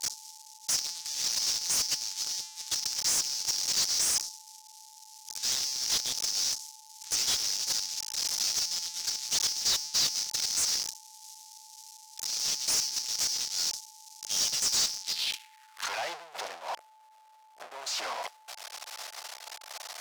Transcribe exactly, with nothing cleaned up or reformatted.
プライベートでも移動しよう。